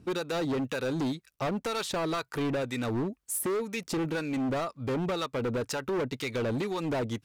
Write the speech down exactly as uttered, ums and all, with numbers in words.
ಸಾವಿರದ ಎಂಟರಲ್ಲಿ ಅಂತರಶಾಲಾ ಕ್ರೀಡಾ ದಿನವು ಸೇವ್ ದಿ ಚಿಲ್ಡ್ರನ್ನಿಂದ ಬೆಂಬಲ ಪಡೆದ ಚಟುವಟಿಕೆಗಳಲ್ಲಿ ಒಂದಾಗಿತ್ತು.